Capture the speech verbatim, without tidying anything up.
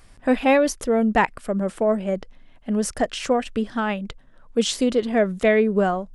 Her hair was thrown back from her forehead and was cut short behind, which suited her very well.